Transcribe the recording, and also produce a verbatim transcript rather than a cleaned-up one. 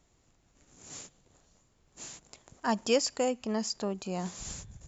одесская киностудия